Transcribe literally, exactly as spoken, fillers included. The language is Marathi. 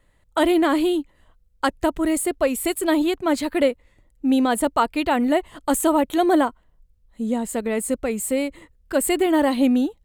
अरे नाही! आत्ता पुरेसे पैसेच नाहीयेत माझ्याकडे. मी माझं पाकीट आणलंय असं वाटलं मला. या सगळ्याचे पैसे कसे देणार आहे मी?